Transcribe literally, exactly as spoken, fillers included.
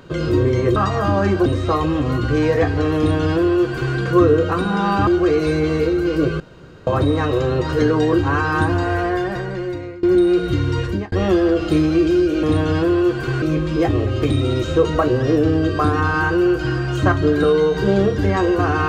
miền ơi vùng sông phía vừa áo quê có nhằng luôn ai nhằng kỳ nhằng kỳ số bần bàn sắc lục tiếng là